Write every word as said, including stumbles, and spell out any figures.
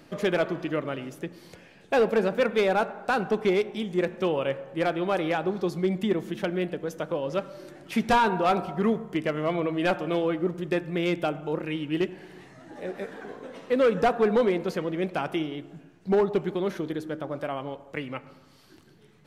succederà a tutti i giornalisti. L'hanno presa per vera, tanto che il direttore di Radio Maria ha dovuto smentire ufficialmente questa cosa, citando anche i gruppi che avevamo nominato noi, gruppi death metal orribili, e, e, e noi da quel momento siamo diventati molto più conosciuti rispetto a quanto eravamo prima.